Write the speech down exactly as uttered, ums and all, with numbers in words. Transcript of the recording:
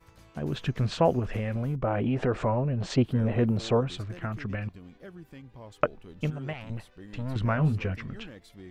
I was to consult with Hanley by etherphone in seeking the hidden source of the contraband, but in the main, to use my own judgment.